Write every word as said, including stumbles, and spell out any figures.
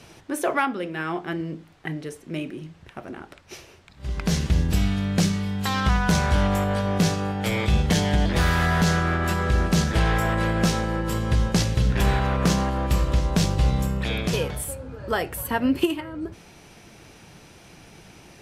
Let's stop rambling now and, and just maybe have a nap. It's like seven p m